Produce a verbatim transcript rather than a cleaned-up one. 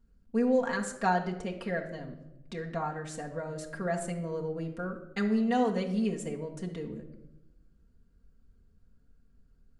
"We will ask God to take care of them, dear daughter," said Rose, caressing the little weeper, "and we know that He is able to do it."